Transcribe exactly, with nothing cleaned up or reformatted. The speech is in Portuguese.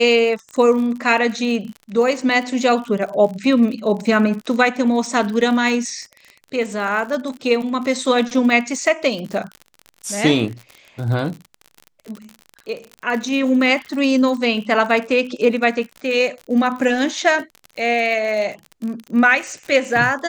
for um cara de dois metros de altura. Óbvio, obviamente, tu vai ter uma ossadura mais pesada do que uma pessoa de um metro e setenta, né? Sim. Aham. A de um metro e noventa, ela vai ter que, ele vai ter que ter uma prancha é, mais pesada